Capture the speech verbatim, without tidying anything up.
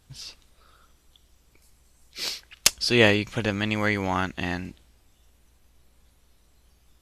So yeah, you can put them anywhere you want, and